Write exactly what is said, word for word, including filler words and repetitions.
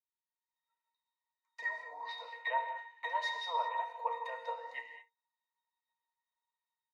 Té un gust delicat gràcies a la gran qualitat de la llet.